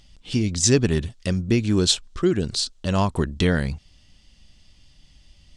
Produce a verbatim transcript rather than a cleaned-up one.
He exhibited ambiguous prudence and awkward daring.